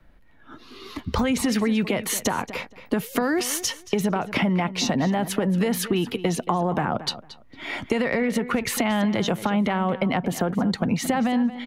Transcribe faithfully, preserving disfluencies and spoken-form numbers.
Places where you get stuck. The first is about connection, and that's what this week is all about. The other areas of quicksand, as you'll find out in episode one twenty-seven,